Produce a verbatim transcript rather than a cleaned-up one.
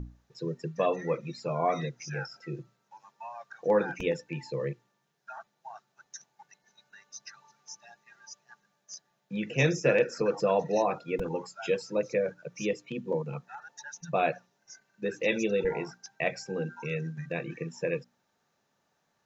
so it's above what you saw on the P S two. Or the P S P, sorry. You can set it so it's all blocky and it looks just like a, a P S P blown up. But this emulator is excellent in that you can set it